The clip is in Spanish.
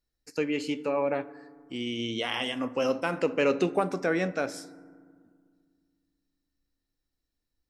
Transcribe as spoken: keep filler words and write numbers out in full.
estoy viejito ahora y ya, ya no puedo tanto, pero ¿tú cuánto te avientas?